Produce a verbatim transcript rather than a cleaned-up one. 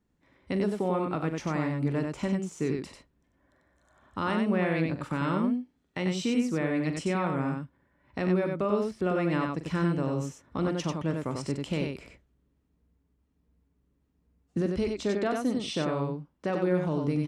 in the form of a triangular tent suit. I'm wearing a crown, and she's wearing a tiara, and we're both blowing out the candles on a chocolate-frosted cake. The picture doesn't show that we're holding